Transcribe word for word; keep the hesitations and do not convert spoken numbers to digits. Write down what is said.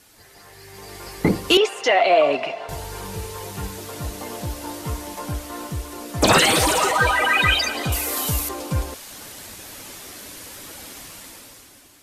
Easter egg.